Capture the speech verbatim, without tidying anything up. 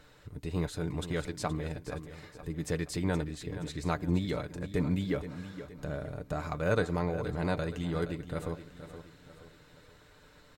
Det hænger så måske også lidt sammen med, at, at, at det kan vi tage lidt senere, når vi skal, vi skal snakke nier, at, at den nier, der, der har været der i så mange år, han er der ikke lige i øjeblikket, derfor